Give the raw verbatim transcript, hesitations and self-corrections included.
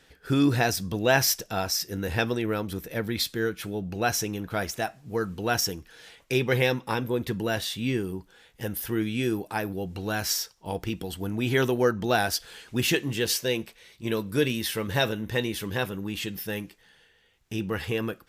who has blessed us in the heavenly realms with every spiritual blessing in Christ. That word blessing. Abraham, I'm going to bless you, and through you, I will bless all peoples. When we hear the word bless, we shouldn't just think, you know, goodies from heaven, pennies from heaven. We should think Abrahamic